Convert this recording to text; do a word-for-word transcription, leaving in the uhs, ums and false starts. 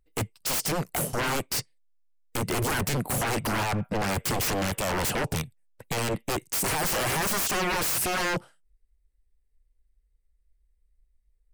it just didn't quite, it, it, yeah, it didn't quite grab my attention like I was hoping. And it has, it has a Star Wars feel,